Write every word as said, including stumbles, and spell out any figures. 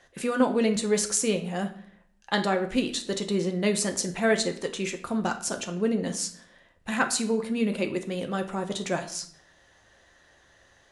If you are not willing to risk seeing her, and I repeat that it is in no sense imperative that you should combat such unwillingness, perhaps you will communicate with me at my private address.